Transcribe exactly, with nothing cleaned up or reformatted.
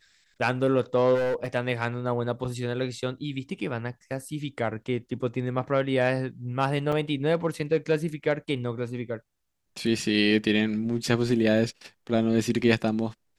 dándolo todo, están dejando una buena posición en la elección y viste que van a clasificar, que tipo tiene más probabilidades, más del noventa y nueve por ciento de clasificar que no clasificar. Sí, sí, tienen muchas posibilidades, para no decir que ya estamos